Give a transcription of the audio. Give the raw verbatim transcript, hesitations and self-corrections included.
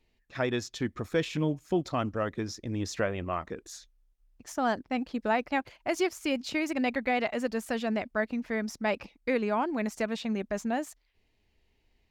caters to professional full-time brokers in the Australian markets. Excellent. Thank you, Blake. Now, as you've said, choosing an aggregator is a decision that broking firms make early on when establishing their business.